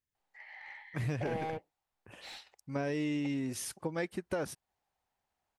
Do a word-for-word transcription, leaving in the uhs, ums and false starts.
É, Mas como é que tá?